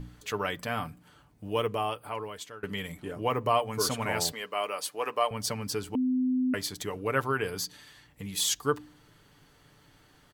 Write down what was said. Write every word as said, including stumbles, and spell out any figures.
to write down. What about how do I start a meeting? Yeah. What about when First someone call. asks me about us? What about when someone says, what crisis do you have? Whatever it is, and you script